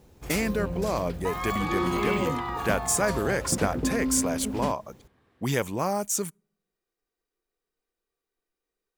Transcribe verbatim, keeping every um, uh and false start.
and our blog at w w w dot cyberx dot tech slash blog. We have lots of